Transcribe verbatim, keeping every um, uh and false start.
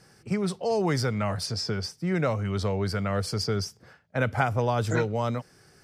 He was always a narcissist. You know he was always a narcissist and a pathological one.